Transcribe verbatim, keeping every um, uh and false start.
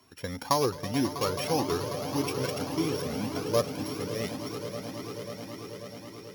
which then collared the youth by the shoulder, which Mister Pleaseman had left into the game.